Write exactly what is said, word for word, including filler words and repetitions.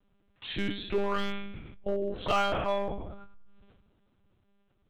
two-story old style.